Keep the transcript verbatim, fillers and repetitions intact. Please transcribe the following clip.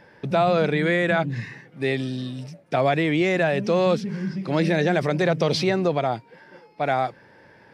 De Rivera, del Tabaré Viera, de todos, como dicen allá en la frontera, torciendo para, para,